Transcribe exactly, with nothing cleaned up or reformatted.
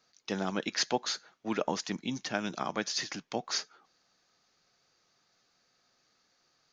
Der Name Xbox wurde aus dem internen Arbeitstitel "Box!